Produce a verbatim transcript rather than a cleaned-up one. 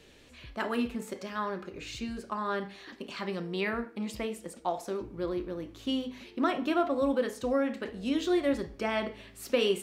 That way you can sit down and put your shoes on. I think having a mirror in your space is also really, really key. You might give up a little bit of storage, but usually there's a dead space